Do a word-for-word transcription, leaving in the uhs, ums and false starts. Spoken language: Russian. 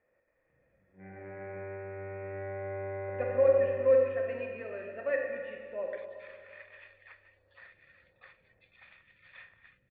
Да просишь, просишь, а ты не делаешь. Давай включить ток.